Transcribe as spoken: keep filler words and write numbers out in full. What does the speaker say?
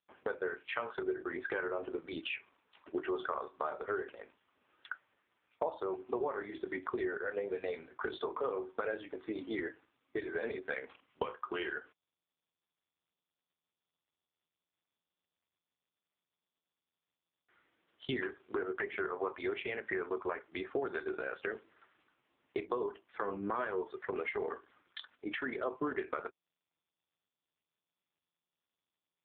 that there are chunks of the debris scattered onto the beach, which was caused by the hurricane. Also, the water used to be clear, earning the name Crystal Cove, but as you can see here, it is anything but clear. Here, we have a picture of what the Oceanosphere looked like before the disaster. A boat thrown miles from the shore. A tree uprooted by the